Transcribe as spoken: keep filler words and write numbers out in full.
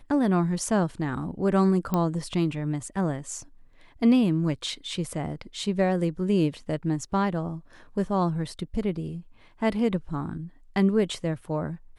Elinor herself now would only call the stranger Miss Ellis, a name which, she said, she verily believed that Miss Bydel, with all her stupidity, had hit upon, and which, therefore,